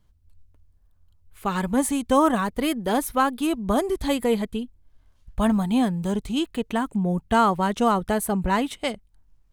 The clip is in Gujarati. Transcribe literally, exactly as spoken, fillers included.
ફાર્મસી તો રાત્રે દસ વાગ્યે બંધ થઈ ગઈ હતી, પણ મને અંદરથી કેટલાક મોટા અવાજો આવતા સંભળાય છે.